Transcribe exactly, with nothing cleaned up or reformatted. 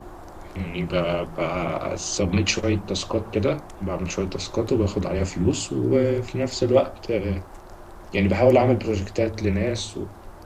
يعني بسبميت شوية تاسكات كده، بعمل شوية تاسكات وباخد عليها فلوس، وفي نفس الوقت آه، يعني بحاول أعمل بروجكتات لناس